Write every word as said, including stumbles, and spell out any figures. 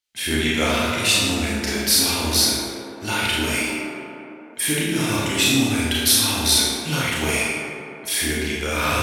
Für die behaglichen Momente zu Hause. Lightway. Für die behaglichen Momente zu Hause. Lightway. Für die behaglichen